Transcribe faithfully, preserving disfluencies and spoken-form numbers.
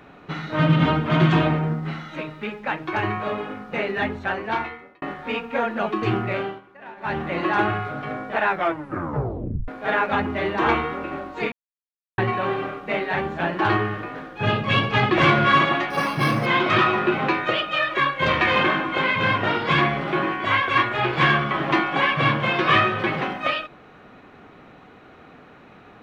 Si pica el caldo de la ensalada, pique o no pique, trágatela, trágatela, trágatela. Si pica el caldo de la ensalada.